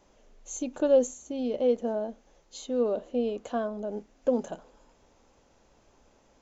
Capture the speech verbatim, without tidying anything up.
Secretly it should he can't don't